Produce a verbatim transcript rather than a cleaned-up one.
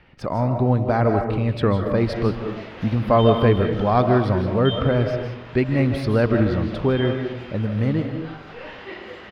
to ongoing battle with cancer on Facebook. You can follow favorite bloggers on WordPress, big name celebrities on Twitter, and the minute